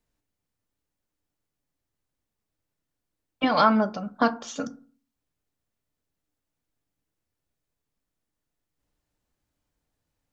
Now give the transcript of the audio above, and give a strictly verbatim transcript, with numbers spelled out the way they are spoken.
Yok, anladım. Haklısın.